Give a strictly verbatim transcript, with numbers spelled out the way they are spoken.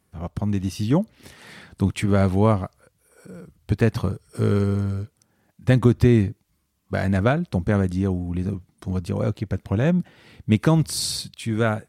prendre des décisions. Donc, tu vas avoir euh, peut-être euh, d'un côté bah, un aval. Ton père va dire, ou les autres vont dire, ouais, ok, pas de problème. Mais quand tu vas